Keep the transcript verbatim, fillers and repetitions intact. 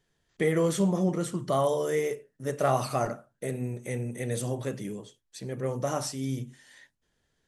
pero eso es más un resultado de, de trabajar en, en, en esos objetivos. Si me preguntas así,